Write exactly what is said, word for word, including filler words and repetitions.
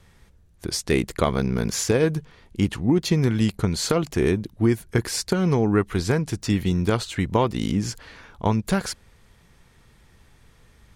The state government said it routinely consulted with external representative industry bodies on tax